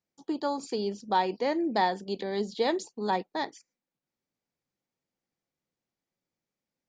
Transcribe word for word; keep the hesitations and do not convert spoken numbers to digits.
Hospital says by then bass guitarist James Likeness.